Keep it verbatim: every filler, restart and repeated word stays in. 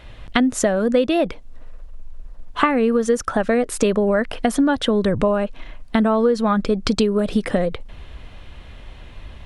And so they did. Harry was as clever at stable work as a much older boy, and always wanted to do what he could.